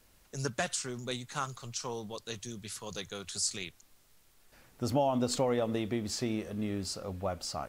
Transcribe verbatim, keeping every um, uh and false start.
in the bedroom where you can't control what they do before they go to sleep. There's more on the story on the B B C News website.